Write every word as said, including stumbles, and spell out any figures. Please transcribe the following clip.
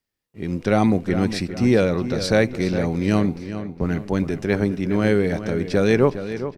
un tramo que no existía de Ruta seis, que es la unión con el puente trescientos veintinueve hasta Vichadero,